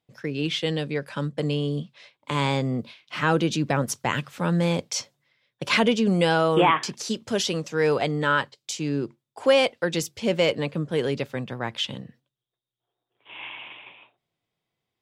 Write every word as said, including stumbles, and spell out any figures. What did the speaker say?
creation of your company, and how did you bounce back from it? Like, how did you know yeah. to keep pushing through and not to quit or just pivot in a completely different direction?